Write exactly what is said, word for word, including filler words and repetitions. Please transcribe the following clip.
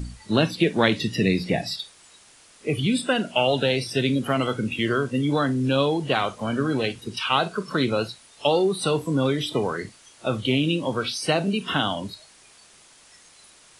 Let's get right to today's guest. If you spend all day sitting in front of a computer, then you are no doubt going to relate to Todd Kopriva's oh so familiar story of gaining over seventy pounds